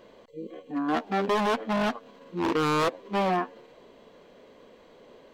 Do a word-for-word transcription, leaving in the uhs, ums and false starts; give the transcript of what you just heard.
Nah, nanti lihatnya, lihatnya.